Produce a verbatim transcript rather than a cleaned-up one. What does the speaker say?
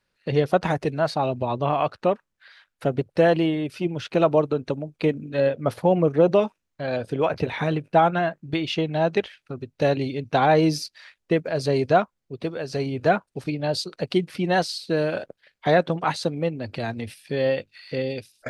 هي فتحت الناس على بعضها اكتر، فبالتالي في مشكلة برضو. انت ممكن آه، مفهوم الرضا آه، في الوقت الحالي بتاعنا بقي شيء نادر، فبالتالي انت عايز تبقى زي ده وتبقى زي ده. وفي ناس، اكيد في ناس آه، حياتهم احسن منك يعني في آه،